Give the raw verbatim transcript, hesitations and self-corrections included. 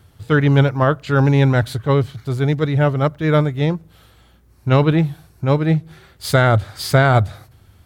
thirty-minute mark, Germany and Mexico. If, does anybody have an update on the game? Nobody? Nobody? Sad, sad.